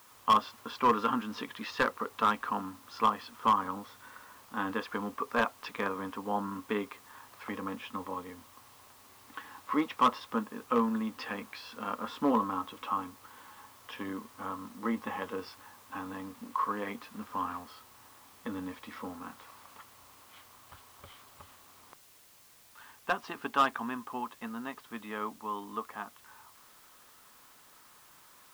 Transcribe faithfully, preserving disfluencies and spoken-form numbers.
are stored as one hundred sixty separate DICOM slice files, and S P M will put that together into one big three-dimensional volume. For each participant, it only takes uh, a small amount of time to um, read the headers and then create the files in the nifty format. That's it for DICOM import. In the next video we'll look at